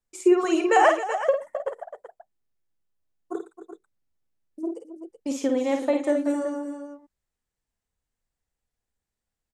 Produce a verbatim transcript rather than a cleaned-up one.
Piscilina. Piscilina é feita de...